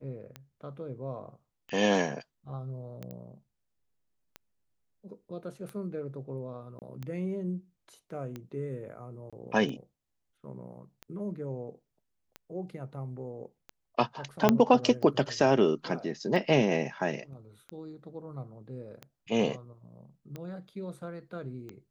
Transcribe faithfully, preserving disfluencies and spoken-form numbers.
ええ、例えば、ええ、あの、私が住んでるところはあの田園地帯で、あの、はい。その農業、大きな田んぼをあ、たくさん田んぼが持っておられる結構たく方で、さんある感はい、じですね。ええ、はい。そうなんです。そういうところなので、あええ、の野焼きをされたり、